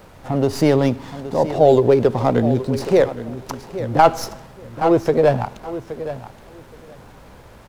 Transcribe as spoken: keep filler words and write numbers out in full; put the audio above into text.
from the ceiling to uphold a weight of one hundred newtons here. That's how we figure that out.